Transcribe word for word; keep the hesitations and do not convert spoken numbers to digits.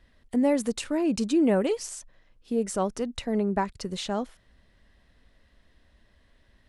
And there's the tray, did you notice? He exulted, turning back to the shelf.